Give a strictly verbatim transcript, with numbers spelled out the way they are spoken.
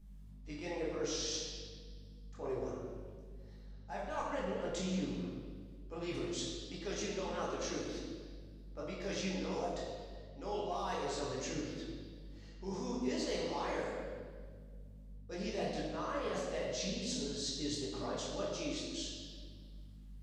beginning of verse twenty-one. I have not written unto you, believers, because you know not the truth, but because you know it. No lie is of the truth. Who, who is a liar? But he that denieth that Jesus is the Christ. What Jesus?